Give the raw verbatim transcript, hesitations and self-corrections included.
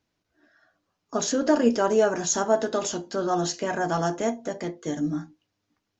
El seu territori abraçava tot el sector de l'esquerra de la Tet d'aquest terme.